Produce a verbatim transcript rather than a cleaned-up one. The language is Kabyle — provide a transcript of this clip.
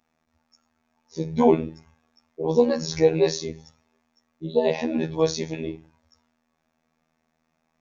Teddun, wwḍen ad zegren asif, yella iḥemmel-d wasif-nni.